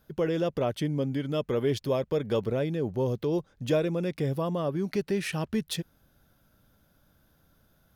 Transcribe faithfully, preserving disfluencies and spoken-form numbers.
પડેલા પ્રાચીન મંદિરના પ્રવેશદ્વાર પર ગભરાઈને ઊભો હતો જ્યારે મને કહેવામાં આવ્યું કે તે શાપિત છે.